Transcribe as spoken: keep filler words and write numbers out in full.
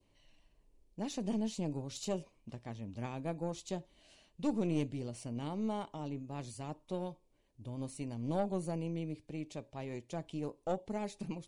Naša današnja gošća, da kažem draga gošća, dugo nije bila sa nama, ali baš zato donosi nam mnogo zanimljivih priča, pa joj čak i opraštamo